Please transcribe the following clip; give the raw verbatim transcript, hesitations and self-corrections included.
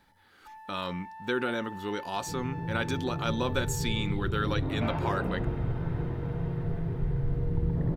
Um, their dynamic was really awesome, and I did. Lo- I love that scene where they're like in the park, like